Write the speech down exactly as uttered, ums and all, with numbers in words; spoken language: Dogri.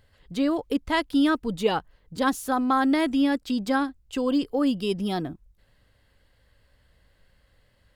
जे ओह् इत्थै कि'यां पुज्जेआ जां समानै दियां चीजां चोरी होई गेदियां न।